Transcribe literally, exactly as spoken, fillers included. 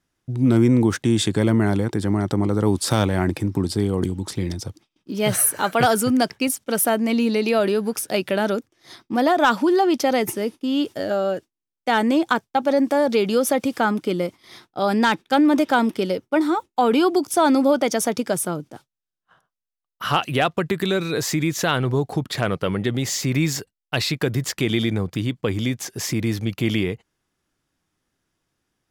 नवीन गोष्टी शिकायला मिळाल्या, त्याच्यामुळे आता मला जरा उत्साह आलाय आणखीन पुढचे ऑडिओ बुक्स लिहिण्याचा. येस, आपण अजून नक्कीच प्रसादने लिहिलेली ऑडिओ बुक्स ऐकणार आहोत. मला राहुलला विचारायचं आहे की त्याने आत्तापर्यंत रेडिओसाठी काम केलंय, नाटकांमध्ये काम केलंय, पण हा ऑडिओ बुकचा अनुभव त्याच्यासाठी कसा होता? हा या पर्टिक्युलर सिरीजचा अनुभव खूप छान होता. म्हणजे मी सिरीज अशी कधीच केलेली नव्हती, ही पहिलीच सिरीज मी केली आहे.